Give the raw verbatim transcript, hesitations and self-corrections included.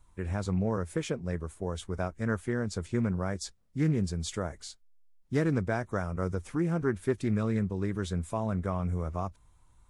It has a more efficient labor force without interference of human rights, unions and strikes. Yet in the background are the three hundred fifty million believers in Falun Gong who have opted